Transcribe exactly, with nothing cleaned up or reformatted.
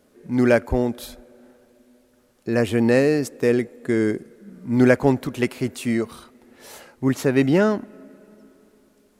nous la conte la Genèse telle que nous la conte toute l'Écriture. Vous le savez bien,